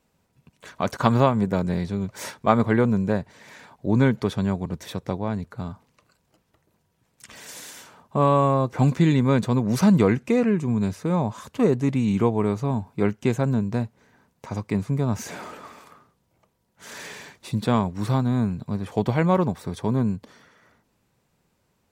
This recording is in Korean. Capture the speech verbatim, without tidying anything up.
아, 감사합니다. 네, 저는 마음에 걸렸는데 오늘 또 저녁으로 드셨다고 하니까. 어, 경필님은 저는 우산 열 개를 주문했어요. 하도 애들이 잃어버려서 열 개 샀는데 다섯 개는 숨겨놨어요. 진짜 우산은 저도 할 말은 없어요. 저는